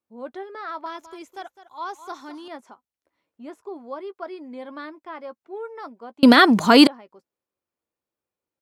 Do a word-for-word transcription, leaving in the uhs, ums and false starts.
होटलमा आवाजको स्तर असहनीय छ, यसको वरिपरि निर्माण कार्य पूर्ण गतिमा भइरहेको छ।